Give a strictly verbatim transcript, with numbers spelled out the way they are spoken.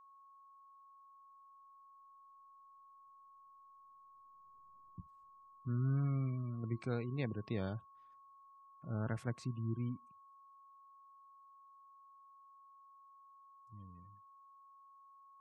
Hmm, lebih ke ini ya berarti ya, uh, refleksi diri. Hmm.